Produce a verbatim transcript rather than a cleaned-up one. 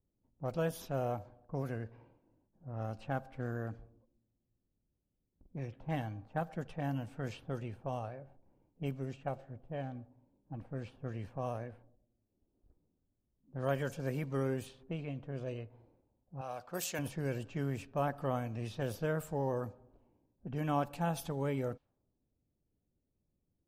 But let's uh, go to uh, chapter ten. Chapter ten and verse thirty-five. Hebrews chapter ten and verse thirty-five. The writer to the Hebrews, speaking to the uh, Christians who had a Jewish background, he says, "Therefore, do not cast away your